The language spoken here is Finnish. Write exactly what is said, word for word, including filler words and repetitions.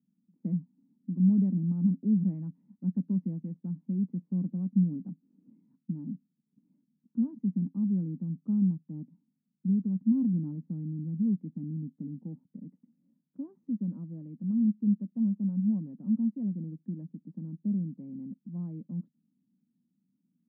se niin modernin maailman uhreina, vaikka tosiasiassa he itse sortavat muita. Näin. Klassisen avioliiton kannattajat joutuvat marginalisoinnin ja julkisen nimittelyn kohteeksi. Klassisen avioliiton, mä haluan kiinnittää tähän sanan huomiota. Onkohan sielläkin niin kyllästytty sanan perinteinen vai onko